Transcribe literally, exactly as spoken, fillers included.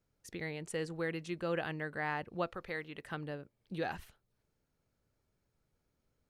experiences. Where did you go to undergrad? What prepared you to come to U F?